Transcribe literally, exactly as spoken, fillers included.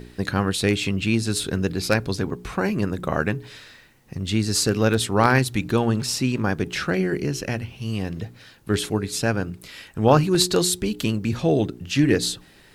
the conversation, Jesus and the disciples, they were praying in the garden, and Jesus said, "Let us rise, be going, see, my betrayer is at hand." Verse forty-seven, "And while he was still speaking, behold, Judas,